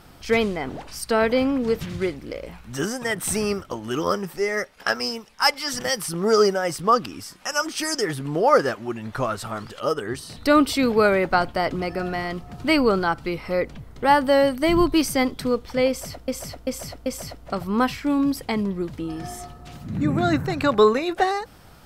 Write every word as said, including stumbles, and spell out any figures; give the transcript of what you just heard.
Train them, starting with Ridley. Doesn't that seem a little unfair? I mean, I just met some really nice monkeys, and I'm sure there's more that wouldn't cause harm to others. Don't you worry about that, Mega Man. They will not be hurt. Rather, they will be sent to a place is, is, is of mushrooms and rupees. You really think he'll believe that?